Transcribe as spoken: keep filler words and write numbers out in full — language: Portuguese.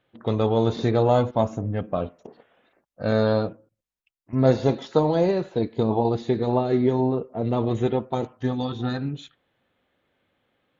Quando a bola chega lá, eu faço a minha parte. Ah, mas a questão é essa, é que a bola chega lá e ele andava a fazer a parte dele aos anos